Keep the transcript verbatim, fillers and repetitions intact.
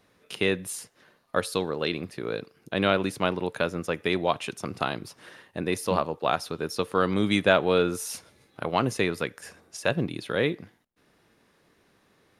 kids are still relating to it. I know at least my little cousins, like they watch it sometimes and they still have a blast with it. So for a movie that was, I want to say it was like seventies, right?